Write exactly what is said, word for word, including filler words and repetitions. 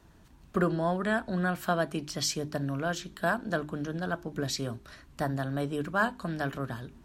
Promoure una alfabetització tecnològica del conjunt de la població, tant del medi urbà com del rural.